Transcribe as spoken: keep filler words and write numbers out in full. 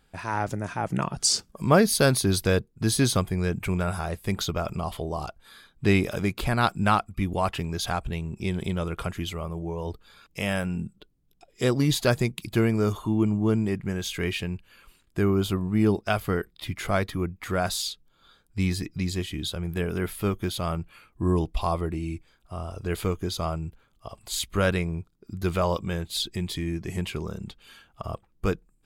the have and the have-nots. My sense is that this is something that Zhong Nanhai thinks about an awful lot. They they cannot not be watching this happening in, in other countries around the world. And at least I think during the Hu and Wen administration, there was a real effort to try to address these these issues. I mean, their their focus on rural poverty, uh, their focus on um, spreading developments into the hinterland. Uh, but